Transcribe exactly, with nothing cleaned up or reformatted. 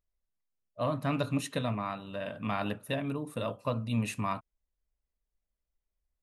اه، انت عندك مشكلة مع ال- مع اللي بتعمله في الأوقات دي، مش مع